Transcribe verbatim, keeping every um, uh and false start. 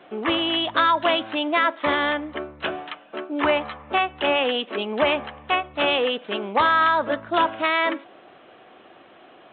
We are waiting our turn. Waiting, waiting while the clock hands